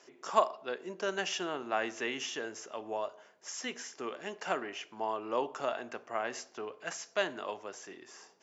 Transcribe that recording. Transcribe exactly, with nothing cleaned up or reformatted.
called the Internationalizations Award seeks to encourage more local enterprise to expand overseas.